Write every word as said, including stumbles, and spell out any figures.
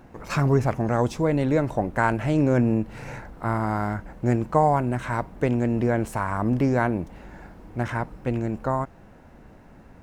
ทางบริษัทของเราช่วยในเรื่องของการให้เงินเงินก้อนนะครับเป็นเงินเดือนสามเดือนนะครับเป็นเงินก้อน